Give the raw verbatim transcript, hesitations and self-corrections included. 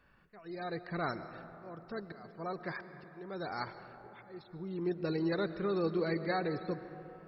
ka ciyaari karaan hortagga falalka xadgudubnimada ah waxa isugu yimid dhalinyaro tiradoodu ay gaadhayso